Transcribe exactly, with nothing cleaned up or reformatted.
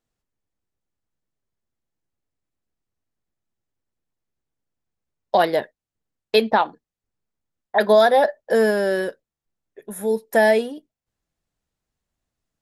Olha, então, agora eh, voltei